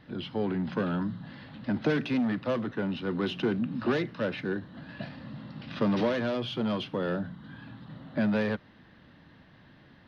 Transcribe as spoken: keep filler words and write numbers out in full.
is holding firm, and thirteen Republicans have withstood great pressure from the White House and elsewhere, and they have